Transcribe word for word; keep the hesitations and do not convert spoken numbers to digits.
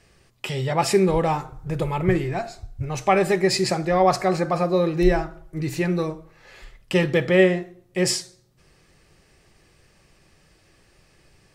que ya va siendo hora de tomar medidas. ¿No os parece que si Santiago Abascal se pasa todo el día diciendo que el P P es